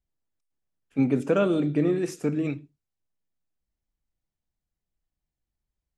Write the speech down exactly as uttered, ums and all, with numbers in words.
في انجلترا الجنيه الاسترليني.